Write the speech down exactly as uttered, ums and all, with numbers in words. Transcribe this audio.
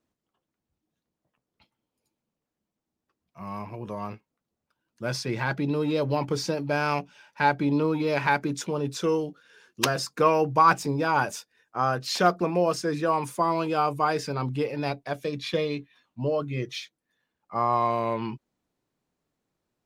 Uh, hold on. Let's see. Happy New Year. one percent bound. Happy New Year. Happy twenty-two. Let's go. Bots and Yachts. Uh, Chuck Lamore says, yo, I'm following your advice and I'm getting that F H A mortgage. Um,